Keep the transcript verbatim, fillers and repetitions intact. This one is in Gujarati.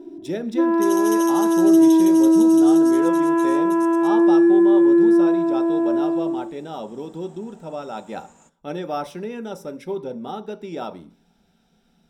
જેમ જેમ તેઓએ આ છોડ વિશે વધુ જ્ઞાન મેળવ્યું તેમ આ પાકોમાં વધુ સારી જાતો બનાવવા માટેના અવરોધો દૂર થવા લાગ્યા અને વાર્ષ્ણેયના સંશોધનમાં ગતિ આવી.